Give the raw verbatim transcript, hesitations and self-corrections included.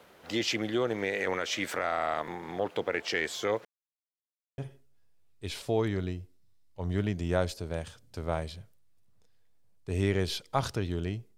dieci milioni è una cifra molto per eccesso. Is voor jullie om jullie de juiste weg te wijzen. De Heer is achter jullie